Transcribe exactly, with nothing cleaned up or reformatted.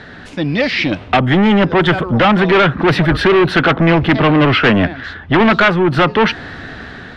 Обвинения против Данцигера классифицируются как мелкие правонарушения. Его наказывают за то, что